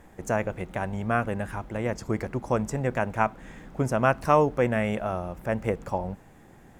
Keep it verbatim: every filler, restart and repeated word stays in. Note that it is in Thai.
เสียใจกับเหตุการณ์นี้มากเลยนะครับและอยากจะคุยกับทุกคนเช่นเดียวกันครับคุณสามารถเข้าไปในแฟนเพจของ